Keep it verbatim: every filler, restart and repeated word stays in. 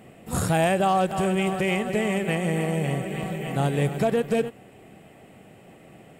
खैरात भी देंदे ने नाले करदे